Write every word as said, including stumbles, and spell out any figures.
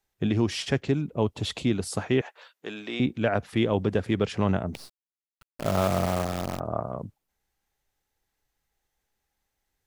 اللي هو الشكل أو التشكيل الصحيح اللي لعب فيه أو بدأ فيه برشلونة أمس. آه